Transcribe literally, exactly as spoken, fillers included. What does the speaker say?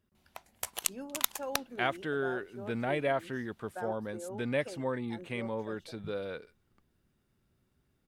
You have told me after the night after your performance, the next morning you came over to the